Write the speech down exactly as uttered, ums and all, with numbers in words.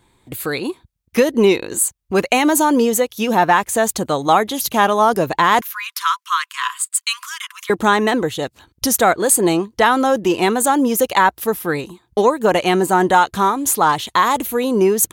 Free? Good news! With Amazon Music, you have access to the largest catalog of ad-free top podcasts included with your Prime membership. To start listening, download the Amazon Music app for free or go to amazon.com slash ad-free news